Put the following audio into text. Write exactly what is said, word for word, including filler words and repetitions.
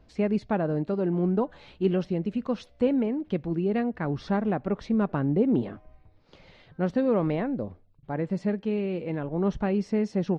se ha disparado en todo el mundo y los científicos temen que pudieran causar la próxima pandemia. No estoy bromeando. Parece ser que en algunos países es